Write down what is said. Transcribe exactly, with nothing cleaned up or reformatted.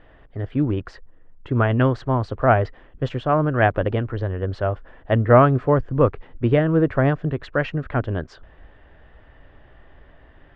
In a few weeks, to my no small surprise, Mister Solomon Rapid again presented himself, and drawing forth the book, began with a triumphant expression of countenance.